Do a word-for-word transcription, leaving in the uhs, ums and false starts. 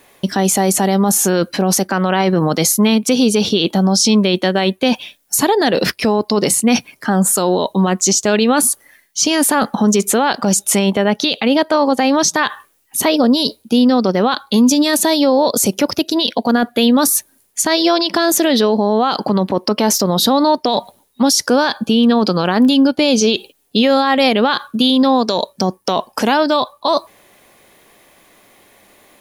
開催されますプロセカのライブもですね、ぜひぜひ楽しんでいただいて、さらなる布教とですね、感想をお待ちしております。しんやさん、本日はご出演いただきありがとうございました。最後に D ノードではエンジニア採用を積極的に行っています。採用に関する情報はこのポッドキャストのショーノート、もしくは D ノードのランディングページ、ユーアールエル は ディーノードドットクラウド を